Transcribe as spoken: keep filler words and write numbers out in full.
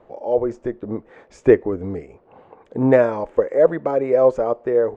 will always stick to stick with me. Now, for everybody else out there